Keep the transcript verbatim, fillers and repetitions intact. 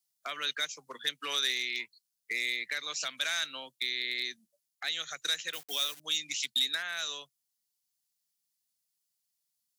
Hablo del caso, por ejemplo, de eh, Carlos Zambrano, que años atrás era un jugador muy indisciplinado.